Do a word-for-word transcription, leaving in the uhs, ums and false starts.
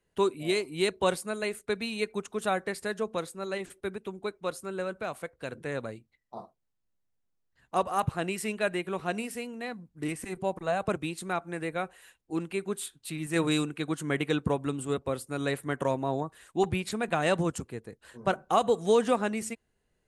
तो ये ये पर्सनल लाइफ पे भी, ये कुछ कुछ आर्टिस्ट है जो पर्सनल लाइफ पे भी तुमको एक पर्सनल लेवल पे अफेक्ट करते हैं भाई। हाँ अब आप हनी सिंह का देख लो, हनी सिंह ने देसी हिप हॉप लाया, पर बीच में आपने देखा उनकी कुछ चीजें हुई, उनके कुछ मेडिकल प्रॉब्लम्स हुए, पर्सनल लाइफ में ट्रॉमा हुआ, वो बीच में गायब हो चुके थे। पर अब वो जो हनी सिंह